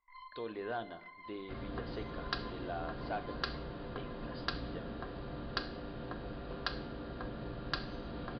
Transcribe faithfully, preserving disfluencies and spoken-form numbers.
toledana de Villaseca de la Sagra en Castilla.